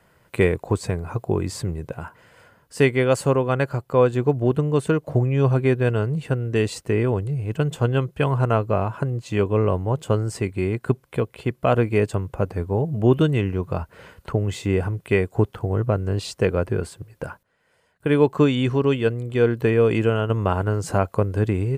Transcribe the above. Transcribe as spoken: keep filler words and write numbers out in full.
꽤 고생하고 있습니다. 세계가 서로 간에 가까워지고 모든 것을 공유하게 되는 현대 시대에 오니 이런 전염병 하나가 한 지역을 넘어 전 세계에 급격히 빠르게 전파되고 모든 인류가 동시에 함께 고통을 받는 시대가 되었습니다. 그리고 그 이후로 연결되어 일어나는 많은 사건들이